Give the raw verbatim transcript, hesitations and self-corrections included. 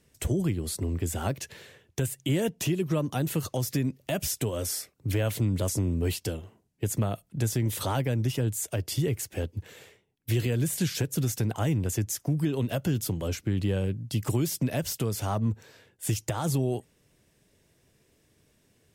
Torius nun gesagt, dass er Telegram einfach aus den App Stores werfen lassen möchte. Jetzt mal deswegen Frage an dich als I T-Experten. Wie realistisch schätzt du das denn ein, dass jetzt Google und Apple zum Beispiel, die ja die größten App Stores haben, sich da so